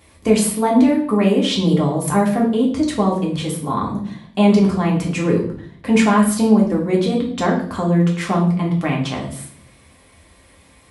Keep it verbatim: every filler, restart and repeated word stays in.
Their slender, grayish needles are from eight to twelve inches long and inclined to droop, contrasting with the rigid, dark-colored trunk and branches.